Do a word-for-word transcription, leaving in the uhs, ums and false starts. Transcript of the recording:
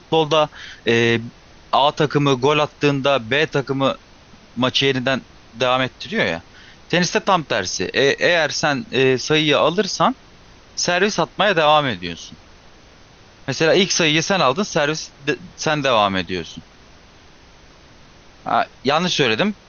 Futbolda e, A takımı gol attığında B takımı maçı yeniden devam ettiriyor ya. Teniste tam tersi. E, eğer sen e, sayıyı alırsan servis atmaya devam ediyorsun. Mesela ilk sayıyı sen aldın, servis de- sen devam ediyorsun. Ha, yanlış söyledim.